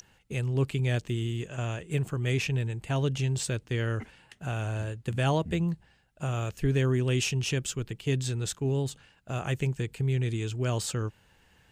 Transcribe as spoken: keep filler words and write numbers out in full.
in looking at the uh, information and intelligence that they're uh, developing uh, through their relationships with the kids in the schools, uh, I think the community is well served.